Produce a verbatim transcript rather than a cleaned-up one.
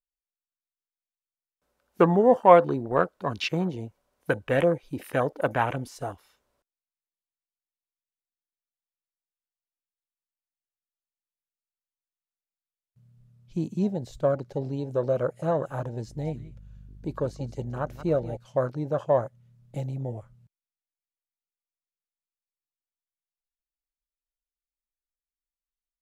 The more Hartley worked on changing, the better he felt about himself. He even started to leave the letter L out of his name because he did not feel like Hartley the Heart anymore.